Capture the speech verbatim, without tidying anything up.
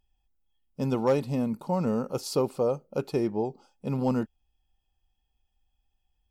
In the right hand corner a sofa, a table, and one or